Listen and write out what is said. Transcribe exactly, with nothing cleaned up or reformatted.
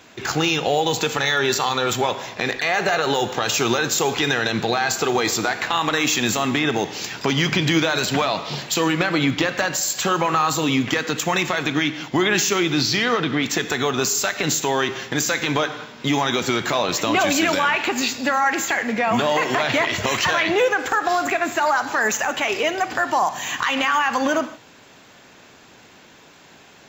Clean all those different areas on there as well. And add that at low pressure, let it soak in there, and then blast it away. So that combination is unbeatable. But you can do that as well. So remember, you get that turbo nozzle, you get the twenty-five degree. We're going to show you the zero degree tip that go to the second story in a second, but you want to go through the colors, don't no, you? No, you know why? Because they're already starting to go. No way. Yes. Okay. And I knew the purple was going to sell out first. Okay, in the purple, I now have a little